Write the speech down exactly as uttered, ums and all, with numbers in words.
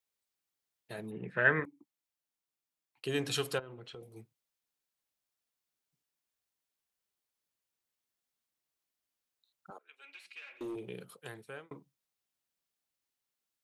يعني فاهم؟ أكيد أنت شُفت يعني الماتشات دي. آه، ليفاندوفسكي يعني خ يعني فاهم؟